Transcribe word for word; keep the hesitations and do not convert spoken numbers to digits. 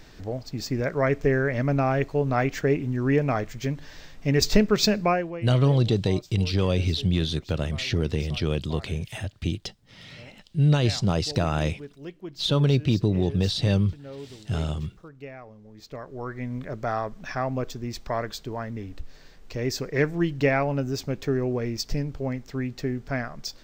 So you see that right there, ammoniacal, nitrate, and urea nitrogen. And it's ten percent by weight. Not only did they enjoy his music, but I'm sure they enjoyed looking at Pete. Nice, nice guy. So many people will miss him. Um, per gallon when we start worrying about how much of these products do I need. Okay, so every gallon of this material weighs ten point three two pounds.